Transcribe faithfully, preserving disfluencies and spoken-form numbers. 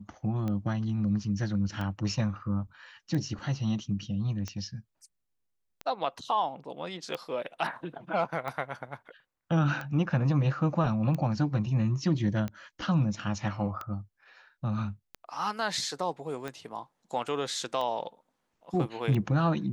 普洱观音龙井这种茶不限喝，就几块钱也挺便宜的。其实，那么烫，怎么一直喝呀？嗯、呃你可能就没喝惯，我们广州本地人就觉得烫的茶才好喝。嗯、啊，那食道不会有问题吗？广州的食道会不，不会？你不要